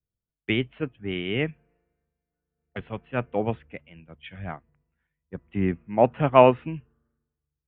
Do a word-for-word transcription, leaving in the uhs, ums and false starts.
B Z W, es hat sich ja da was geändert. Schau her. Ich habe die Mod heraus.